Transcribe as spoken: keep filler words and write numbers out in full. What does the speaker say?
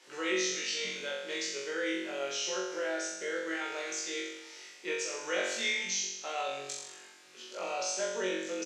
gradation machine that makes the very uh, short grass, bare ground landscape. It's a refuge um, uh, separated from the